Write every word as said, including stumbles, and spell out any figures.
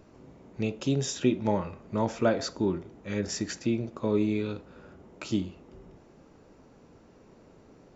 Nankin Street Mall Northlight School and sixteen Collyer Quay